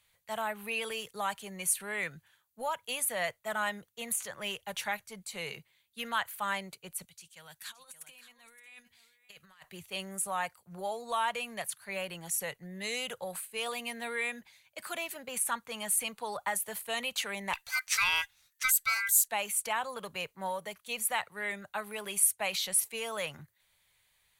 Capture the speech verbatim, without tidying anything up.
that I really like in this room? What is it that I'm instantly attracted to? You might find it's a particular colour scheme in the room. It might be things like wall lighting that's creating a certain mood or feeling in the room. It could even be something as simple as the furniture in that spaced out a little bit more that gives that room a really spacious feeling.